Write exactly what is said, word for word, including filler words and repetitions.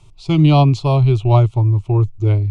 Semyon saw his wife on the fourth day.